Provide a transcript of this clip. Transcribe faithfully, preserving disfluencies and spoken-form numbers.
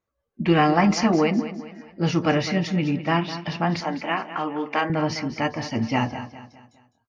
Durant l'any següent, les operacions militars es van centrar al voltant de la ciutat assetjada.